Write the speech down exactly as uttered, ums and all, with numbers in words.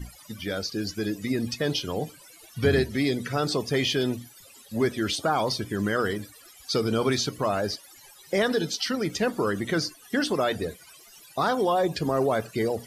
suggest is that it be intentional, that it be in consultation with your spouse if you're married, so that nobody's surprised, and that it's truly temporary. Because here's what I did. I lied to my wife, Gail,